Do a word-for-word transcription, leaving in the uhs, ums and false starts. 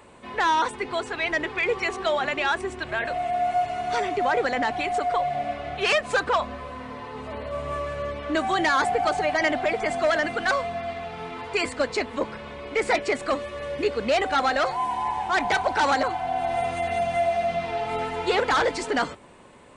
నా ఆస్తి కోసమే నన్ను పెళ్లి చేసుకోవాలని ఆశిస్తున్నాడు. అలాంటి వాడి వల్ల నాకేం సుఖం, ఏం సుఖం? నువ్వు నా ఆస్తి కోసమేగా నన్ను పెళ్లి చేసుకోవాలనుకున్నావు. తీసుకో చెక్ బుక్, డిసైడ్ చేసుకో. నీకు నేను కావాలో ఆ డబ్బు కావాలో? ఏమిటి ఆలోచిస్తున్నావు?